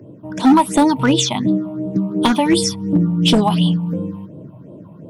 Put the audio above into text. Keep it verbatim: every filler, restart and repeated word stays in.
come with celebration, others, joy.